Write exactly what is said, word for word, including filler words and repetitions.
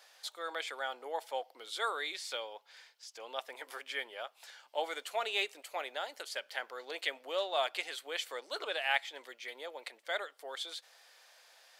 skirmish around Norfolk, Missouri, so still nothing in Virginia. Over the twenty-eighth and twenty-ninth of September, Lincoln will uh, get his wish for a little bit of action in Virginia when Confederate forces